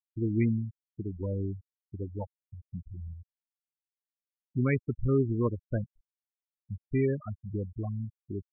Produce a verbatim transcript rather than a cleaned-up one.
to the wind, to the wave, to the rock and continue. You may suppose without effect, and fear I should be obliged to